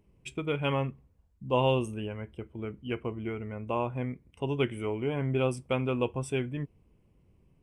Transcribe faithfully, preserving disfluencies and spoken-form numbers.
İşte de hemen daha hızlı yemek yapılıyor, yapabiliyorum yani. Daha hem tadı da güzel oluyor hem birazcık ben de lapa sevdiğim